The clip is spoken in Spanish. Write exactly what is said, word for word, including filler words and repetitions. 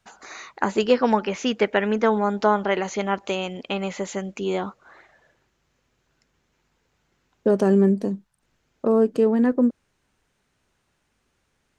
Así que es como que sí, te permite un montón relacionarte en, en ese sentido. Totalmente. ¡Ay, qué buena